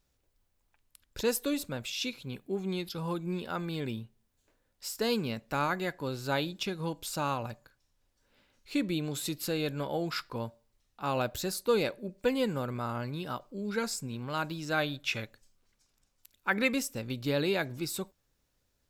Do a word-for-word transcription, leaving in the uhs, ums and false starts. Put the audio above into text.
Přesto jsme všichni uvnitř hodní a milí. Stejně tak jako zajíček hopsálek. Chybí mu sice jedno ouško, ale přesto je úplně normální a úžasný mladý zajíček. A kdybyste viděli, jak vysoko